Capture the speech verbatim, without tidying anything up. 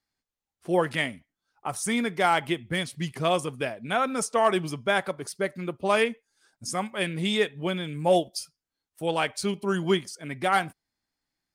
for a game. I've seen a guy get benched because of that. Not in the start, he was a backup expecting to play, and some and he had went and moped for like two, three weeks, and the guy